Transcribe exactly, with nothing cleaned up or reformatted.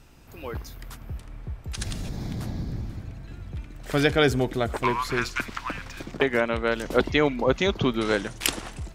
Tô morto. Fazer aquela smoke lá que eu falei pra vocês. Pegando, velho. Eu tenho, eu tenho tudo, velho.